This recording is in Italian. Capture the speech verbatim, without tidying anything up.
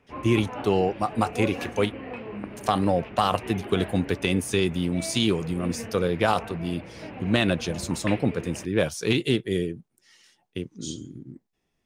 diritto, ma materie che poi fanno parte di quelle competenze di un C E O, di un amministratore delegato, di, di un manager, sono, sono competenze diverse. E, e, e, e